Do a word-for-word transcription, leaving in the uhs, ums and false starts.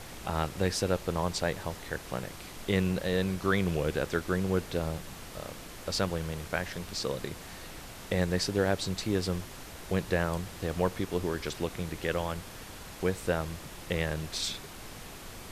uh, they set up an on-site healthcare clinic in in Greenwood at their Greenwood uh, uh, assembly and manufacturing facility, and they said their absenteeism went down. They have more people who are just looking to get on with them, and